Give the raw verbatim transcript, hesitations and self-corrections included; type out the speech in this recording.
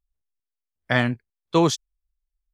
And those